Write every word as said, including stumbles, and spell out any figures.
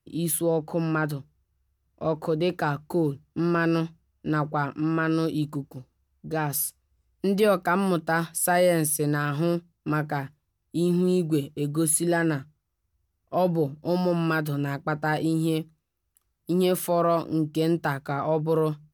isi ọkụ mmadụ ọkụ dịka coal, mmanụ nakwa mmanụ ikuku gas. Ndị ọkammụta sayensị na-ahụ maka ihu igwe egosila na ọ bụ ụmụ mmadụ na-akpata ihe ihe fọrọ nke nta ka ọ bụrụ